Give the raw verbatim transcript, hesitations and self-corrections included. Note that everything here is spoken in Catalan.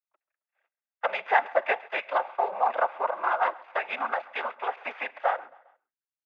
A mitjans d'aquest segle fou molt reformada, seguint un estil classicitzant.